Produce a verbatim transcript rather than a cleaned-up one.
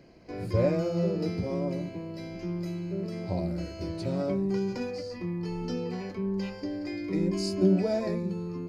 fell upon hard times. It's the way